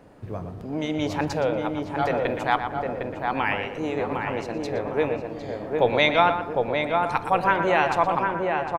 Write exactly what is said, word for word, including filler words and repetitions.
มีมีชั้นเชิงครับเป็นเป็นแทร็ปเป็นเป็นแทร็ปใหม่ที่เรียกว่ามีชั้นเชิงเรื่องผมเองก็ผมเองก็ค่อนข้างที่จะชอบค่อนข้างที่จะ